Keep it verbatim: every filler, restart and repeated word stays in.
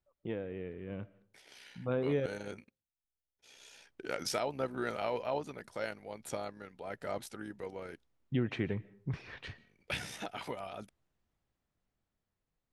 Yeah, yeah, yeah. But But yeah, man, yeah, so I was never in. I, I was in a clan one time in Black Ops three, but like, you were cheating. well,